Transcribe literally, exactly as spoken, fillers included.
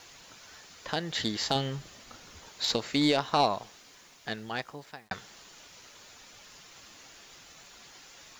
Tan Chi Sung, Sophia Hall, and Michael Pham.